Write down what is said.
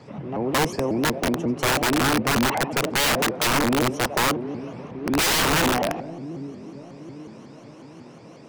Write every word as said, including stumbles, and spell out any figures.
أنه ليس هناك امتثال بين حتى القواعد القانونية تقول ما